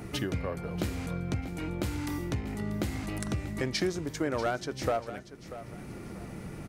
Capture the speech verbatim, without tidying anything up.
to your cargo. In choosing between a ratchet strap and a